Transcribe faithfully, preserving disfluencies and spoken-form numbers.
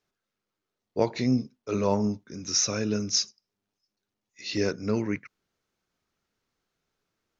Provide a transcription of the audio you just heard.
Walking along in the silence, he had no regrets.